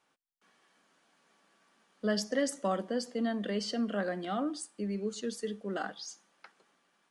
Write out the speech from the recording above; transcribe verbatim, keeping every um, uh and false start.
Les tres portes tenen reixa amb reganyols i dibuixos circulars.